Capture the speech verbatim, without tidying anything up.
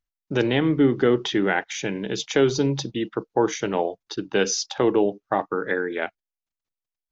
The Nambu-Goto action is chosen to be proportional to this total proper area.